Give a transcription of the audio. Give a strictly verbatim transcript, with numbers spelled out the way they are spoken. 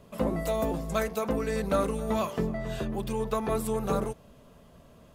Mai tabule na rua, outro da Amazônia.